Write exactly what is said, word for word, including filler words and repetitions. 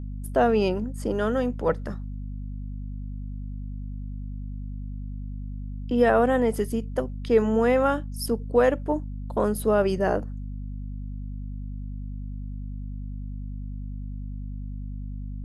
Está bien, si no, no importa. Y ahora necesito que mueva su cuerpo con suavidad.